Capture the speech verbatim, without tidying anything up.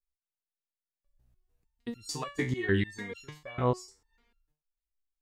If you select a gear using the shift panels,